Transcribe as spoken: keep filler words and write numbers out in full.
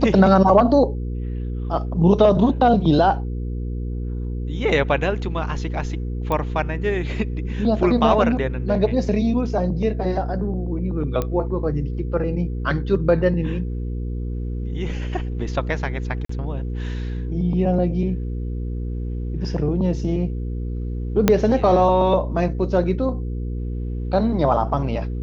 tendangan lawan tuh uh, brutal-brutal gila. Iya ya, padahal cuma asik-asik for fun aja. Iya, full power dia nendang. Nanggapnya serius anjir, kayak aduh ini gue nggak kuat gue kalau jadi kiper ini, hancur badan ini. Iya, besoknya sakit-sakit semua. Iya lagi. Itu serunya sih. Lu biasanya kalau main futsal gitu kan nyewa lapang nih ya.